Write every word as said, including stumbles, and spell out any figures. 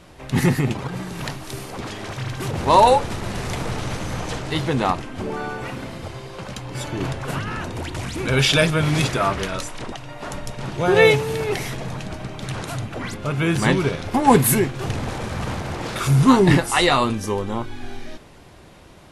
Wow. Ich bin da. Ist gut. Wäre schlecht, wenn du nicht da wärst. Hey. Was willst mein du denn? Gut. Eier und so, ne?